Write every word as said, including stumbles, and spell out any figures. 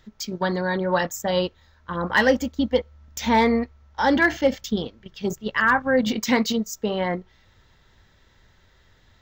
to when they're on your website. Um, I like to keep it ten, under fifteen, because the average attention span